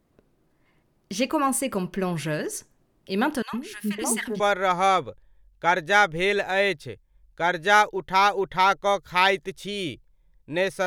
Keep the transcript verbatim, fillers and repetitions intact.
J'ai commencé comme plongeuse et maintenant je fais le service. पर रहब, कर्जा भेल अछि, कर्जा उठा उठा कऽ खाइत छी, ने